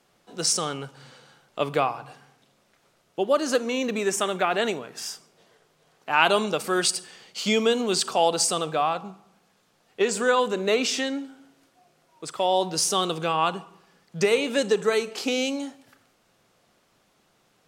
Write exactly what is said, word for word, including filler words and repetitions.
the Son of God. But what does it mean to be the Son of God anyways? Adam, the first human, was called a son of God. Israel, the nation, was called the Son of God. David, the great king,